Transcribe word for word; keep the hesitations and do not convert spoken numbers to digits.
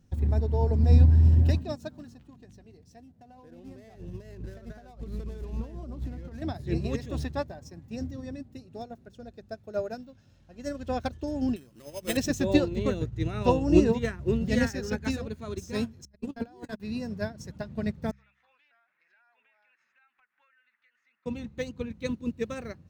afirmando todos los medios que hay que avanzar con el sentido de urgencia. Mire, se han instalado pero viviendas, un mes, un mes, se han instalado, no, no, no, si no hay problema. Sí, y, y de esto se trata, se entiende obviamente, y todas las personas que están colaborando, aquí tenemos que trabajar todos unidos. No, en ese sentido, todos unidos, estimado, todos unidos, un día, un día en ese en una sentido, casa prefabricada. Se, se han instalado las viviendas, se están conectando. Con el Pen, con el Ken Punteparra,